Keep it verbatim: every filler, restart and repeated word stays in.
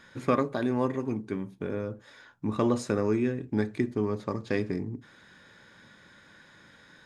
اتفرجت عليه مرة، كنت في مخلص ثانوية، اتنكدت وما اتفرجتش عليه تاني.